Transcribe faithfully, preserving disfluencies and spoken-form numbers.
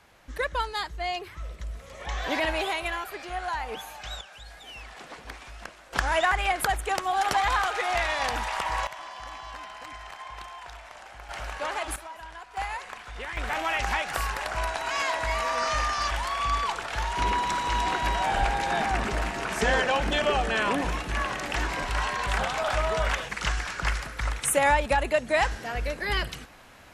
Grip on that thing. You're going to be hanging on for dear life. All right, audience, let's give them a little bit of help here. Go ahead and slide on up there. You ain't got what it takes. Sarah, don't give up now. Sarah, you got a good grip? Got a good grip.